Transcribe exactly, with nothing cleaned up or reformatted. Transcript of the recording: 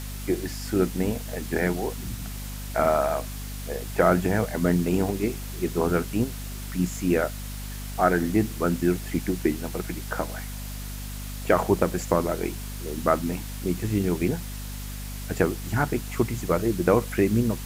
इस सूरत में जो है वो चार्ज जो है अमेंड नहीं होंगे। ये दो हज़ार तीन पी सी आर एल जिद one zero three to page number पे लिखा हुआ है। चाखूता पिस्तौल आ गई बाद में, नीचे चेंज हो गई ना। अच्छा, यहाँ पे एक छोटी सी बात है, विदाउट फ्रेमिंग ऑफ